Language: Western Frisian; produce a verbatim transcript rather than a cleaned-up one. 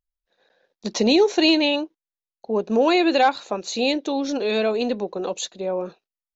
De toanielferiening koe it moaie bedrach fan tsien tûzen euro yn de boeken opskriuwe.